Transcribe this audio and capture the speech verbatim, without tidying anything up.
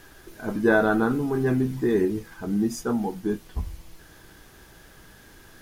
Abyarana n'umunyamideli Hamisa Mobetto.